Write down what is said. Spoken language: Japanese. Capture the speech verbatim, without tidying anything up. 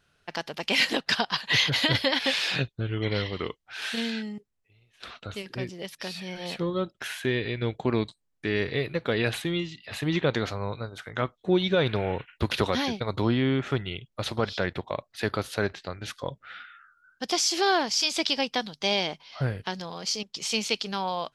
なかっただけなのか。なるほど、なるほど。うん、っえーそうだていうす。え、感じですかね。小学生の頃って、え、なんか休みじ、休み時間というかその、なんですかね、学校以外の時とかって、なんはい。かどういうふうに遊ばれたりとか生活されてたんですか？私は親戚がいたので、はい。あの、親親戚の